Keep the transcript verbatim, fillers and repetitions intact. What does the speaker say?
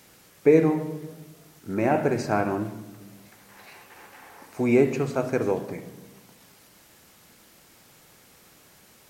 Pero me apresaron, fui hecho sacerdote.